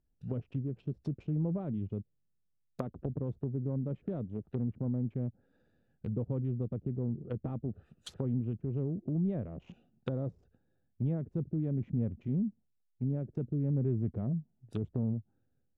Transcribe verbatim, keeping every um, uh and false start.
właściwie wszyscy przyjmowali, że tak po prostu wygląda świat, że w którymś momencie dochodzisz do takiego etapu w swoim życiu, że umierasz. Teraz nie akceptujemy śmierci, nie akceptujemy ryzyka. Zresztą